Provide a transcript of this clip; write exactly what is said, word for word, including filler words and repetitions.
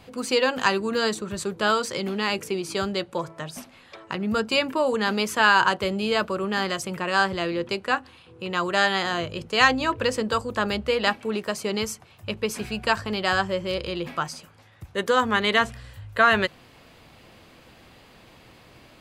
Pusieron algunos de sus resultados en una exhibición de pósters. Al mismo tiempo, una mesa atendida por una de las encargadas de la biblioteca, inaugurada este año, presentó justamente las publicaciones específicas generadas desde el espacio. De todas maneras, cabe mencionar